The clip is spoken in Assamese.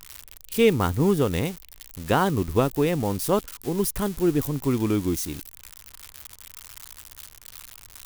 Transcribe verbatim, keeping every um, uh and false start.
সেই মানুহজনে গা নোধোৱাকৈয়ে মঞ্চত অনুষ্ঠান পৰিৱেশন কৰিবলৈ গৈছিল।